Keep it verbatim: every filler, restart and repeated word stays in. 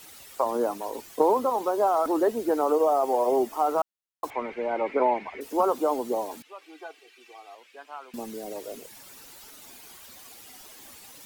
ဆောင်ရမှာဘုံတော့ဘက်ကအခုလက်ရှိကျွန်တော်တို့ကဟိုဖားစားခုနှစ်ဆယ်ကတော့ပြောင်းအောင်ပါလေသူကတော့ပြောင်းကိုပြောင်းအောင်သူကပြောကြပြည့်သွားတာကိုပြန်ထားလို့မမရတော့ပဲ